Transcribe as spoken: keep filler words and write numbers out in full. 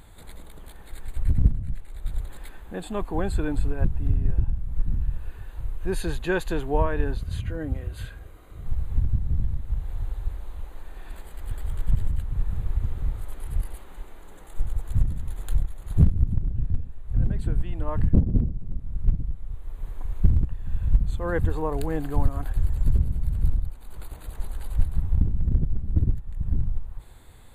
It's no coincidence that the uh, this is just as wide as the string is. And it makes a V-knock. Sorry if there's a lot of wind going on.